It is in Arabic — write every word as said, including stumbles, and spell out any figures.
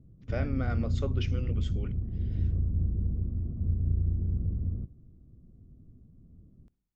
فاهم، ما ما تصدش منه بسهوله.